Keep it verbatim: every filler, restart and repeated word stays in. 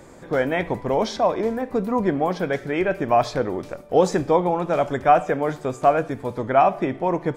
koje je neko prošao ili neko drugi može rekreirati vaše rute. Osim toga, unutar aplikacije možete ostavljati fotografije i poruke